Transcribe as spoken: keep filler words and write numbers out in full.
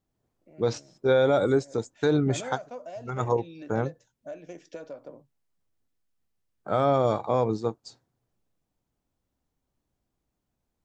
بس آه، لا لسه ستيل مش يعني هو حاسس يعتبر ان اقل انا فريق هو فاهم. للثلاثه، اقل فريق في الثلاثه يعتبر. اه اه بالظبط.